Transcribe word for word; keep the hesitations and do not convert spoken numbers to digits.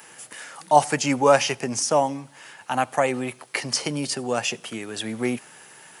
offered you worship in song, and I pray we continue to worship you as we read